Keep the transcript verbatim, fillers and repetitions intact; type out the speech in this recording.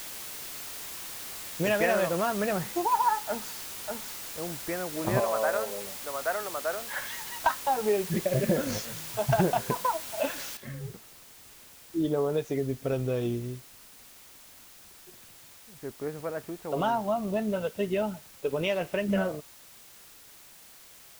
Mira, mira, me Tomás, mírame. Es un piano culiado, oh. ¿Lo mataron? ¿Lo mataron? ¿Lo mataron? Mira el piano. Y lo bueno es que disparando ahí. Se fue la chucha. Tomás, weón, ven donde estoy yo. Te ponía acá al frente, no.